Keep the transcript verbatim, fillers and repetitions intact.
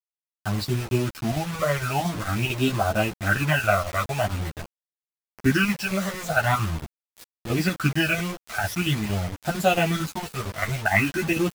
당신도 좋은 말로 왕에게 말할, 말해달라라고 말합니다. 그들 중 한 사람, 여기서 그들은 다수이며 한 사람은 소수, 아니 말 그대로